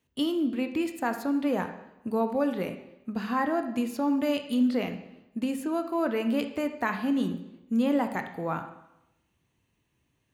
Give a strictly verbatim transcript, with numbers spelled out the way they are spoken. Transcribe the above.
ᱤᱧ ᱵᱨᱤᱴᱤᱥ ᱥᱟᱥᱚᱱ ᱨᱮᱭᱟᱜ ᱜᱚᱵᱚᱞ ᱨᱮ ᱵᱷᱟᱨᱚᱛ ᱫᱤᱥᱚᱢ ᱨᱮ ᱤᱧᱨᱮᱱ ᱫᱤᱥᱩᱣᱟᱹ ᱠᱚ ᱨᱮᱸᱜᱮᱡ ᱛᱮ ᱛᱟᱦᱮᱱ ᱤᱧ ᱧᱮᱞ ᱟᱠᱟᱫ ᱠᱚᱣᱟ ᱾